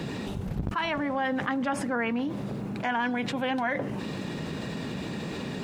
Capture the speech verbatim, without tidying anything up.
Hi, everyone. I'm Jessica Ramey. And I'm Rachel Van Wert.